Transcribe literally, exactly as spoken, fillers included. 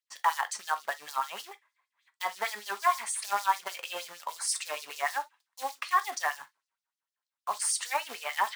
at number nine, and then the rest are either in Australia or Canada. Australia